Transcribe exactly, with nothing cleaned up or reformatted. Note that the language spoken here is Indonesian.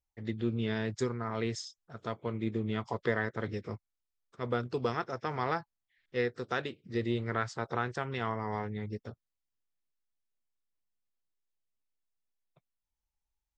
di dunia jurnalis ataupun di dunia copywriter gitu? Ngebantu banget atau malah ya itu tadi jadi ngerasa terancam nih awal-awalnya gitu?